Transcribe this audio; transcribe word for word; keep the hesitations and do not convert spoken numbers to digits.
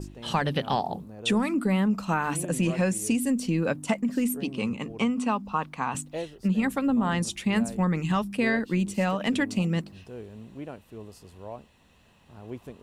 heart of it all. Join Graham Class as he hosts season two of Technically Speaking, an Intel podcast, and hear from the minds transforming healthcare, retail, entertainment. We don't feel this is right. Uh, we think